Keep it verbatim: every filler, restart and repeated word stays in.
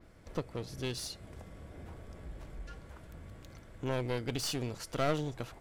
Так вот здесь много агрессивных стражников.